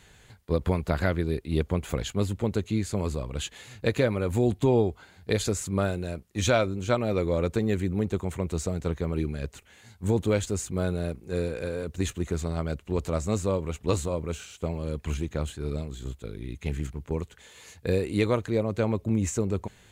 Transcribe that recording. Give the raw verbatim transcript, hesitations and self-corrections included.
pela Ponta Rábida e a Ponte Freixo. Mas o ponto aqui são as obras. A Câmara voltou esta semana, já, já não é de agora, tem havido muita confrontação entre a Câmara e o Metro, voltou esta semana a, a pedir explicações à Metro pelo atraso nas obras, pelas obras que estão a prejudicar os cidadãos e quem vive no Porto, e agora criaram até uma comissão da